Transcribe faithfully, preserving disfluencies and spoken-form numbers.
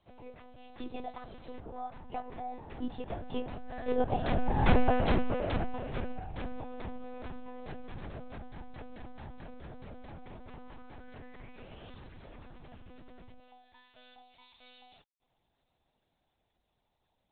今天的大型生活让我们一起走进河北。